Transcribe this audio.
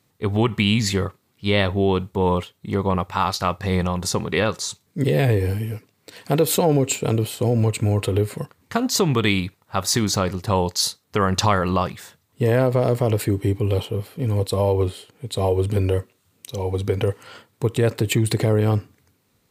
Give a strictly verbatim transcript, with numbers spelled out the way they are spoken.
It would be easier. Yeah, it would, but you're going to pass that pain on to somebody else. Yeah, yeah, yeah. And there's so much, and there's so much more to live for. Can somebody have suicidal thoughts their entire life? Yeah, I've I've had a few people that have, you know, it's always it's always been there. It's always been there. But yet they choose to carry on.